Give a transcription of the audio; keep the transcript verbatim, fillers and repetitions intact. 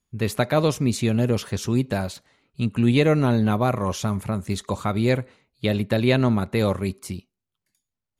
Destacados misioneros jesuitas incluyeron al navarro San Francisco Javier y al italiano Matteo Ricci.